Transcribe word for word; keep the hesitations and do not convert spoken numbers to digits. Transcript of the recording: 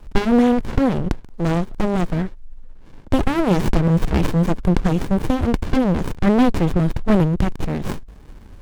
all mankind love a lover. The earliest demonstrations of complacency and kindness are nature's most winning pictures.